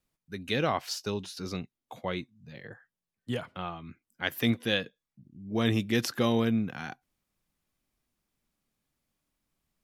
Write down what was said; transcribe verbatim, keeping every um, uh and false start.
the get off still just isn't quite there. Yeah. Um, I think that when he gets going, I,